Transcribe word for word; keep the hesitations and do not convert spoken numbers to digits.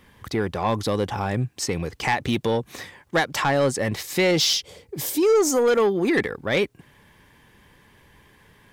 to your dogs all the time. Same with cat people. Reptiles and fish feels a little weirder, right?